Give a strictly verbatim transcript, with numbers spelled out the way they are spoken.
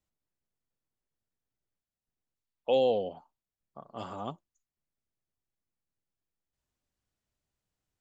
Oh, ajá.